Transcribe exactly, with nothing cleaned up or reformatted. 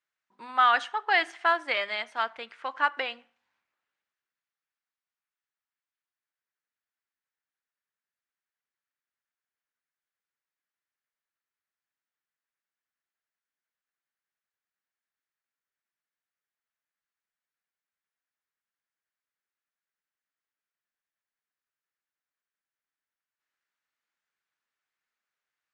Uma ótima coisa a se fazer, né, só tem que focar bem.